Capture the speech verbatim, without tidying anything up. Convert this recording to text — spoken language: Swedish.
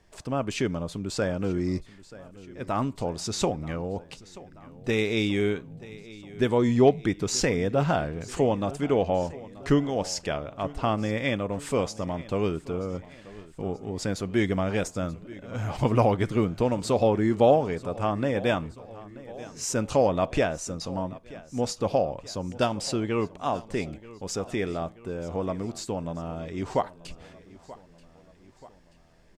haft de här bekymmerna som du säger nu i ett antal säsonger, och det är ju det var ju jobbigt att se det här från att vi då har kung Oscar, att han är en av de första man tar ut, och, och sen så bygger man resten av laget runt honom, så har det ju varit att han är den centrala pjäsen som man måste ha, som dammsuger upp allting och ser till att eh, hålla motståndarna i schack.